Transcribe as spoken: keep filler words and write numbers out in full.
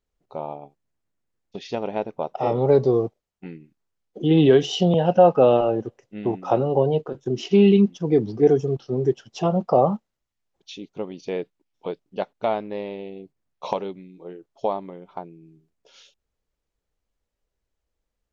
그러니까 또 시작을 해야 될 것 같아. 아무래도 음, 일 열심히 하다가 이렇게 또 음, 가는 거니까 좀 힐링 쪽에 무게를 좀 두는 게 좋지 않을까? 그렇지. 그럼 이제 뭐 약간의 걸음을 포함을 한